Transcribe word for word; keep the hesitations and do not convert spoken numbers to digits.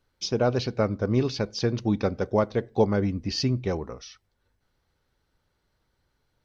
serà de setanta mil set-cents vuitanta-quatre coma vint-i-cinc euros.